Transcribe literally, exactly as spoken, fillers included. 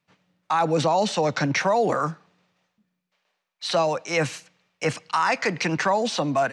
I was also a controller. So if, if I could control somebody,